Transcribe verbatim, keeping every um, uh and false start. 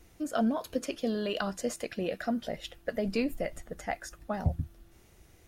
These are not particularly artistically accomplished, but they do fit the text well.